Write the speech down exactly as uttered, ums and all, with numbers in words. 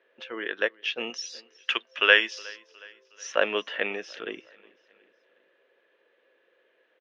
Parliamentary elections took place simultaneously.